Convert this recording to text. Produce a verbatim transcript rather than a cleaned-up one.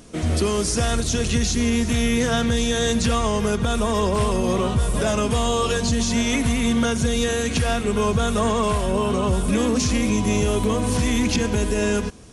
تو سرچه کشیدی همه جام بلا رو، در واقع چشیدی مزه کرب و بلا رو، نوشیدی و گفتی که بده